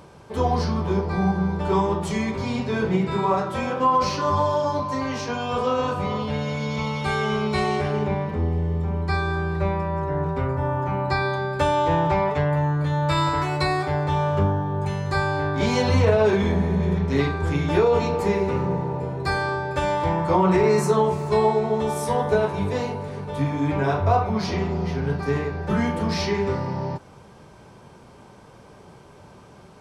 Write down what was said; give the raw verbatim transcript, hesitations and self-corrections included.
On joue debout quand tu guides mes doigts, tu m'enchantes et je revis. Il y a eu des priorités quand les enfants sont arrivés. Tu n'as pas bougé, je ne t'ai plus touché.